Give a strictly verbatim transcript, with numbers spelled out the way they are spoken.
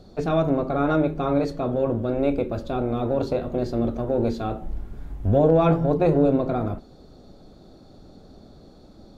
सावत मकराना में कांग्रेस का बोर्ड बनने के पश्चात नागौर से अपने समर्थकों के साथ बोरवाड़ होते हुए मकराना